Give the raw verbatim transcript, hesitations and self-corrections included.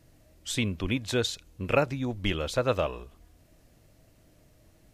Sintonitzes Ràdio Vilassar de Dalt.